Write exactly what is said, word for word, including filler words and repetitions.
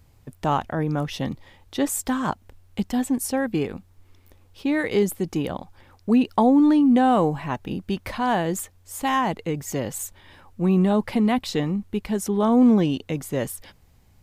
thought or emotion. Just stop. It doesn't serve you. Here is the deal. We only know happy because sad exists. We know connection because lonely exists.